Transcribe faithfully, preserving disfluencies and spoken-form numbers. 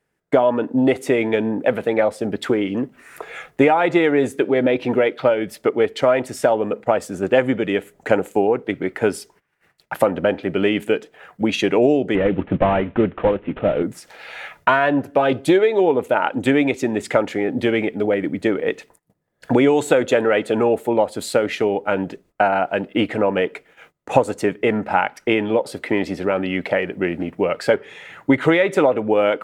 garment knitting and everything else in between. The idea is that we're making great clothes, but we're trying to sell them at prices that everybody can afford, because I fundamentally believe that we should all be able to buy good quality clothes. And by doing all of that and doing it in this country and doing it in the way that we do it, we also generate an awful lot of social and uh, and economic positive impact in lots of communities around the U K that really need work. So we create a lot of work.